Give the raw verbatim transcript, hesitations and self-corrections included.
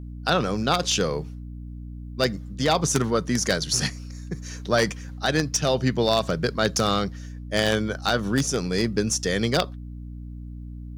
I don't know, not show. Like, the opposite of what these guys are saying. Like, I didn't tell people off, I bit my tongue, and I've recently been standing up